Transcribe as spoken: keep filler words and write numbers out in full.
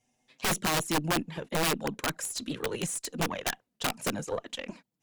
his policy wouldn't have enabled Brooks to be released in the way that Johnson is alleging.